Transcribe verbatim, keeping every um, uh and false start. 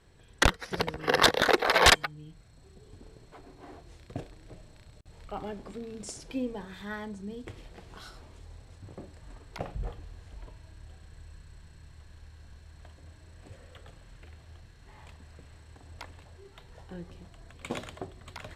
Got my green screen behind me. Okay.